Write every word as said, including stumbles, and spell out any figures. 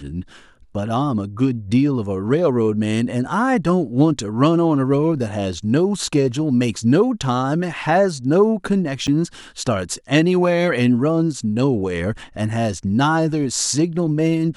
but I'm a good deal of a railroad man, and I don't want to run on a road that has no schedule, makes no time, has no connections, starts anywhere and runs nowhere, and has neither signalman